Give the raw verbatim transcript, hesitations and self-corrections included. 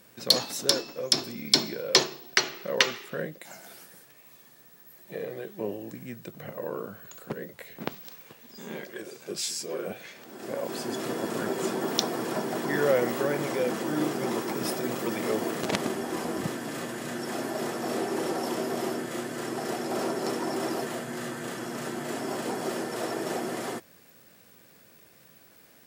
is offset of the uh, power crank, and it will lead the power crank. This uh, valve system operates. Here I am grinding a groove in the piston for the opening.